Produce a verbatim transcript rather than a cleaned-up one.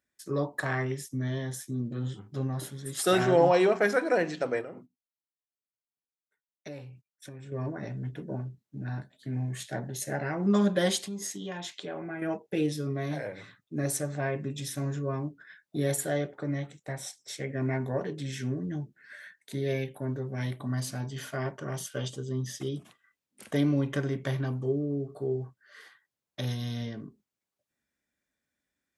locais, né, assim, dos, do nossos estados. São João aí é uma festa grande também, não? É, São João é muito bom, né, aqui no estado do Ceará. O Nordeste em si, acho que é o maior peso, né, é. nessa vibe de São João. E essa época, né, que está chegando agora, de junho, que é quando vai começar de fato as festas em si. Tem muito ali Pernambuco, é,